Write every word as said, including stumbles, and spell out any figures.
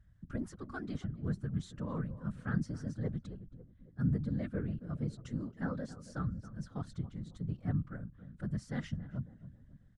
Principal condition was the restoring of Francis's liberty and the delivery of his two eldest sons as hostages to the emperor for the cession of